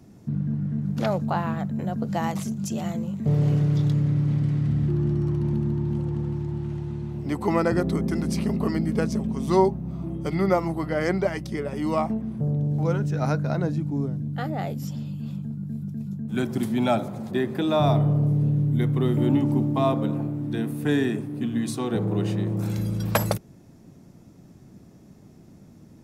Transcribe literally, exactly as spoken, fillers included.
nan kwa na buga zuciya ne. Ni kuma na ga tun da cikin kwamiti ta ce ku zo in nuna muku ga yanda ake rayuwa. Wani ce a haka ana ji ko ana ji. Le tribunal déclare le prévenu coupable des faits qui lui sont reprochés.